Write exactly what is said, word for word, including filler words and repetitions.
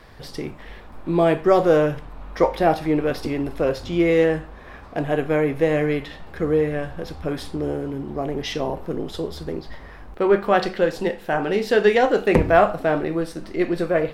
My brother dropped out of university in the first year and had a very varied career as a postman and running a shop and all sorts of things. But we're quite a close-knit family. So the other thing about the family was that it was a very